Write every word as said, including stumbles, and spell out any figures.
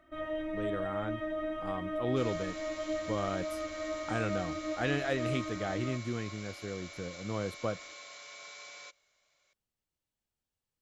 later on, um, a little bit, but I don't know. I didn't. I didn't hate the guy. He didn't do anything necessarily to annoy us, but